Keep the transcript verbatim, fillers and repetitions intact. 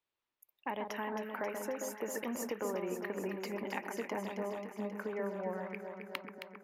At a time of crisis, this instability could lead to an accidental nuclear war.